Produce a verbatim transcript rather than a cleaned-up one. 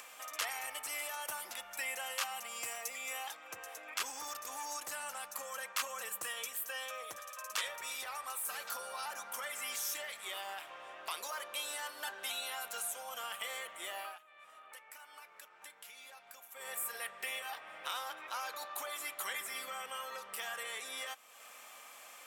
can जिया रंग तेरा यानी है दूर दूर जाना खोले खोले stay stay baby I'm a psycho I do crazy shit yeah पंग वर्गियां नट्टियां just wanna hit yeah देखा नक दिखी अख face lit yeah I go crazy crazy when I look at it yeah